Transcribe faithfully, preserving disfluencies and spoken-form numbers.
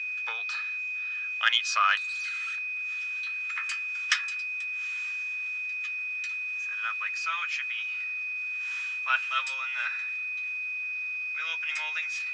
bolt on each side. Set it up like so. It should be flat and level in the wheel opening moldings.